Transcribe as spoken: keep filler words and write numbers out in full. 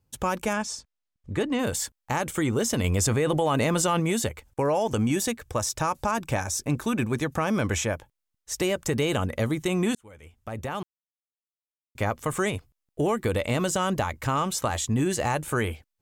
podcasts? Good news. Ad-free listening is available on Amazon Music for all the music plus top podcasts included with your Prime membership. Stay up to date on everything newsworthy by downloading the app for free or go to amazon.com slash news ad free.